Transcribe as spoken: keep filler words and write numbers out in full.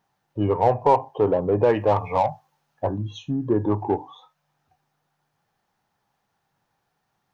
Il remporte la médaille d'argent à l'issue des deux courses.